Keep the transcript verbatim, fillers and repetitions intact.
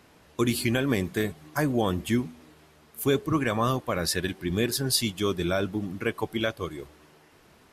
Originalmente, "I Want You" fue programado para ser el primer sencillo del álbum recopilatorio.